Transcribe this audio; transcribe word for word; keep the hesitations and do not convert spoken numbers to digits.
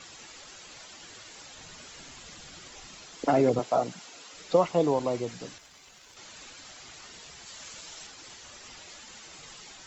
ايوه ده فعلا. بس هو حلو والله جدا.